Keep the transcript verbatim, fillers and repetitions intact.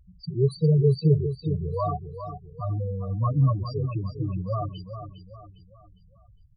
オーストラリア政府というのは、あの、まあ、今の政権というのは、